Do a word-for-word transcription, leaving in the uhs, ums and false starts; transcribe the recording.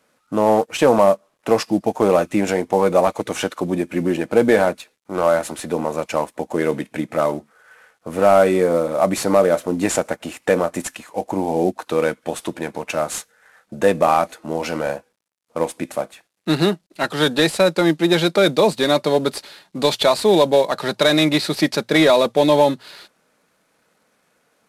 No, Števo ma trošku upokojil aj tým, že mi povedal, ako to všetko bude približne prebiehať. No a ja som si doma začal v pokoji robiť prípravu. Vraj, aby sme mali aspoň desať takých tematických okruhov, ktoré postupne počas debát môžeme rozpitvať. Mhm, akože desať, to mi príde, že to je dosť. Je na to vôbec dosť času, lebo akože tréningy sú síce tri, ale po novom